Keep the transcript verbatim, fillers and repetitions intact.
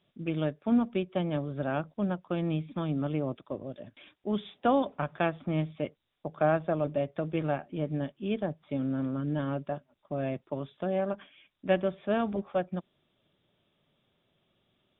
Bilo je puno pitanja u zraku na koje nismo imali odgovore. Uz to, a kasnije se pokazalo da je to bila jedna iracionalna nada koja je postojala, da do sveobuhvatnog